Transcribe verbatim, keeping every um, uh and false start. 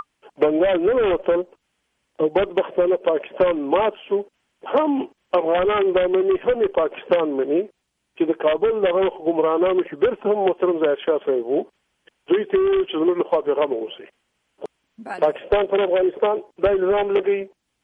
بنګال نه وصل او بدبختانه پاکستان مات شو. هم افغانان دا مني هم پاکستان مني چې د کابل دغه حکمرانانو چې بیرته هم محترم ظاهر شاه صاحب وو دوی ته چې زموږ له خوا پیغام اوسي. پاکستان پر افغانستان دا الزام لګي